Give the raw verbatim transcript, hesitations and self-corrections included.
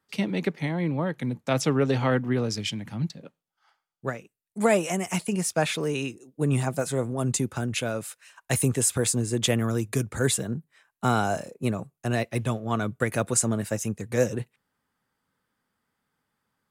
can't make a pairing work. And that's a really hard realization to come to. Right. Right. And I think especially when you have that sort of one two punch of, I think this person is a generally good person, uh, you know, and I, I don't want to break up with someone if I think they're good.